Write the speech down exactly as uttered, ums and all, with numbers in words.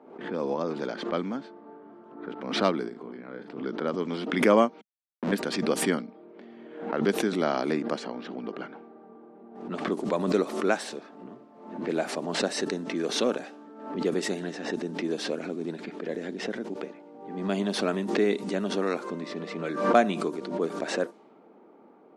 Colegio de Abogados de Las Palmas, responsable de coordinar estos letrados, nos explicaba esta situación. A veces la ley pasa a un segundo plano. Nos preocupamos de los plazos, ¿no? De las famosas setenta y dos horas. Muchas veces en esas setenta y dos horas lo que tienes que esperar es a que se recupere. Yo me imagino solamente, ya no solo las condiciones, sino el pánico que tú puedes pasar